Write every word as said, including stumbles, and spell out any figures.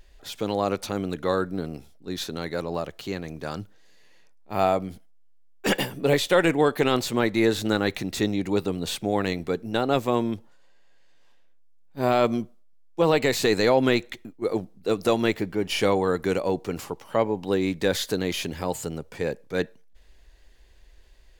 spent a lot of time in the garden, and Lisa and I got a lot of canning done. Um, but I started working on some ideas, and then I continued with them this morning, but none of them, um, well, like I say, they all make, they'll make a good show or a good open for probably Destination Health in the Pit. But